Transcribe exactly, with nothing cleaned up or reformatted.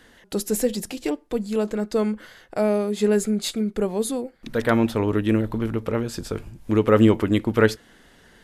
To jste se vždycky chtěl podílet na tom uh, železničním provozu? Tak já mám celou rodinu jakoby v dopravě, sice u dopravního podniku Praž.